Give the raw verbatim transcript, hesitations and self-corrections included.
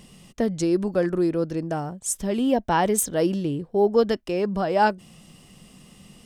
ಜೇಬುಗಳ್ರು ಇರೋದ್ರಿಂದ ಸ್ಥಳೀಯ ಪ್ಯಾರಿಸ್ ರೈಲ್ಲಿ ಹೋಗೋದಕ್ಕೆ ಭಯ ಆಗ್